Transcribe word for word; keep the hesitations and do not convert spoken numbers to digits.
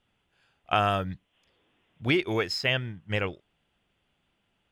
Um, we Sam made a